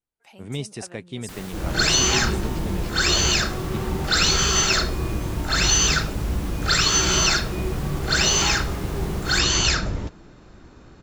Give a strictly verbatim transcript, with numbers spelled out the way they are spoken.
Вместе с какими-то нехорошими ненужными желаниями.